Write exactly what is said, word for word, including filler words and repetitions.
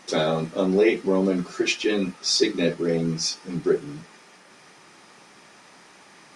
found on late Roman Christian signet rings in Britain.